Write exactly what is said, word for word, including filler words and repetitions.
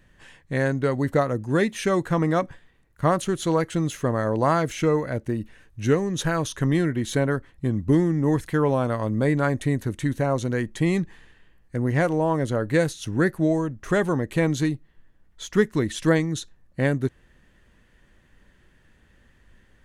And uh, we've got a great show coming up. Concert selections from our live show at the Jones House Community Center in Boone, North Carolina on May nineteenth of two thousand eighteen. And we had along as our guests Rick Ward, Trevor McKenzie, Strictly Strings, and the